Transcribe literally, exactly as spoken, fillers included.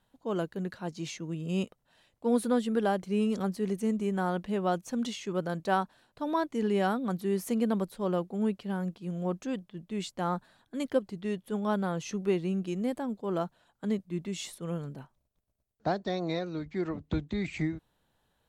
kola kan khaji shuyin Gongsono jumbela dring anzu lezendi na phewa chamti shubadan ta thongma tilia anzu singena bachola gongwi kirangi ngotu dudushta ani kapti du chunga na shube ringi netang kola ani dudush sunanda ta tenge luju dudush